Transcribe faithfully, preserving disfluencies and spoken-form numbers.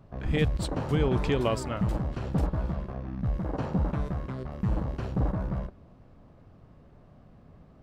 hit will kill us now.